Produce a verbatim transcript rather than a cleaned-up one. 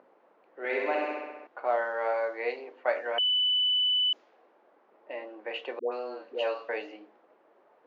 Ramen, karaage, fried rice, and vegetable jalfrezi.